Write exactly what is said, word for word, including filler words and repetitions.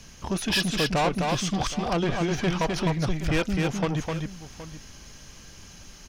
russischen Soldaten besuchten alle Höfe hauptsächlich nach Pferden, wovon die